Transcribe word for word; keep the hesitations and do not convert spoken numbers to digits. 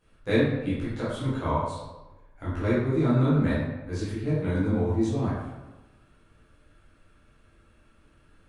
Then he picked up some cards and played with the unknown men as if he had known them all his life.